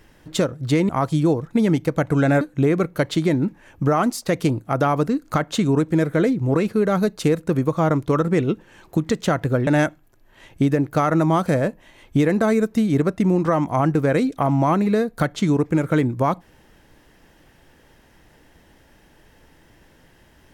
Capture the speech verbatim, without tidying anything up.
அமைச்சர் ஜெயின் ஆகியோர் நியமிக்கப்பட்டுள்ளனர். லேபர் கட்சியின் பிரான்ச் ஸ்டெக்கிங், அதாவது கட்சி உறுப்பினர்களை முறைகேடாக சேர்த்த விவகாரம் தொடர்பில் குற்றச்சாட்டுகள் என. இதன் காரணமாக இரண்டாயிரத்தி இருபத்தி மூன்றாம் ஆண்டு வரை அம்மாநில கட்சி உறுப்பினர்களின் வாக்கு